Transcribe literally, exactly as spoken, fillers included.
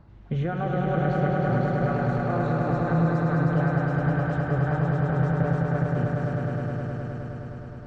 Jo no dono receptes, però les coses estan bastant clares en els programes dels tres partits.